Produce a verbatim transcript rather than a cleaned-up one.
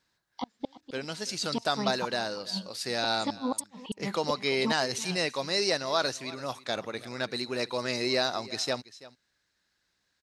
pero no sé si son tan valorados. O sea, es como que, nada, el cine de comedia no va a recibir un Oscar, por ejemplo, una película de comedia, aunque sea